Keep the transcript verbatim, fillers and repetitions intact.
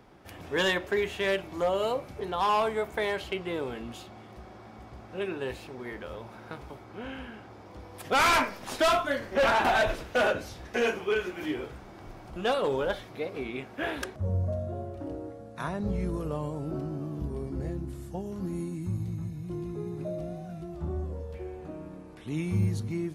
Really appreciate love and all your fancy doings. Look at this weirdo. Ah! Stop it! What is the video? No, that's gay. And you alone were meant for me. Please give